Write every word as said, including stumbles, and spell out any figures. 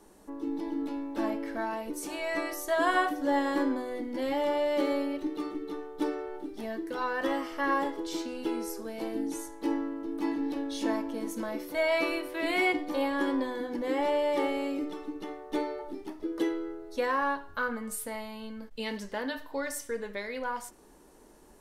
I cry tears of lemonade. You gotta have Cheese Whiz. Shrek is my favorite anime. Yeah, I'm insane. And then of course for the very last